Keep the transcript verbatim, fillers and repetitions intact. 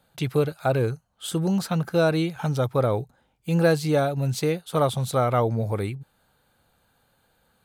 जाथिफोर आरो सुबुंसानखोआरि हानजाफोराव इंराजिया मोनसे सरासनस्रा राव महरै बाहायजायो।